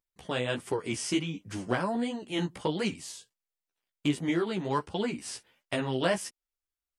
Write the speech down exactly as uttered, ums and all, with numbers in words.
plan for a city drowning in police is merely more police and less